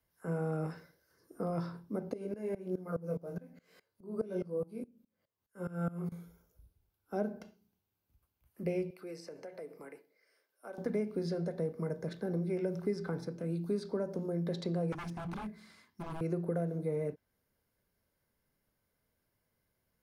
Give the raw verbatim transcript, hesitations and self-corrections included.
ಮತ್ತು ಇನ್ನು ಏನು ಮಾಡ್ಬೋದಪ್ಪ ಅಂದರೆ ಗೂಗಲಲ್ಲಿ ಹೋಗಿ ಅರ್ತ್ ಡೇ ಕ್ವಿಝ್ ಅಂತ ಟೈಪ್ ಮಾಡಿ. ಅರ್ತ್ ಡೇ ಕ್ವಿಝ್ ಅಂತ ಟೈಪ್ ಮಾಡಿದ ತಕ್ಷಣ ನಿಮಗೆ ಇಲ್ಲೊಂದು ಕ್ವಿಝ್ ಕಾಣಿಸುತ್ತೆ. ಈ ಕ್ವಿಝ್ ಕೂಡ ತುಂಬ ಇಂಟ್ರೆಸ್ಟಿಂಗ್ ಆಗಿದೆ. ಇದು ಕೂಡ ನಿಮಗೆ